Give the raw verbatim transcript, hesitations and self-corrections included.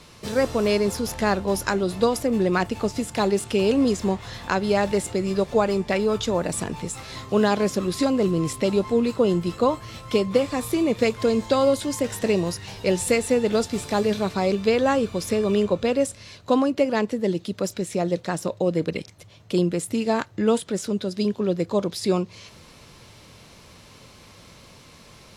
reponer en sus cargos a los dos emblemáticos fiscales que él mismo había despedido cuarenta y ocho horas antes. Una resolución del Ministerio Público indicó que deja sin efecto en todos sus extremos el cese de los fiscales Rafael Vela y José Domingo Pérez como integrantes del equipo especial del caso Odebrecht, que investiga los presuntos vínculos de corrupción